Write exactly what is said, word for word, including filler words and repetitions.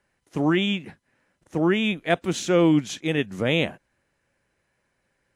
three, three episodes in advance.